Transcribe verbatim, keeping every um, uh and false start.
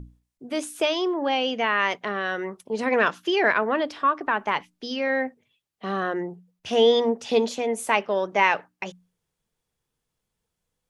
the same way that um, you're talking about fear, I want to talk about that fear, um, pain, tension cycle that I